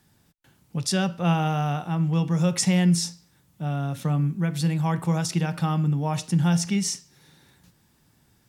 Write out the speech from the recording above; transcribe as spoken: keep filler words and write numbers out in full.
What's up? Uh, I'm Wilbur Hookshands uh, from representing hardcore husky dot com and the Washington Huskies.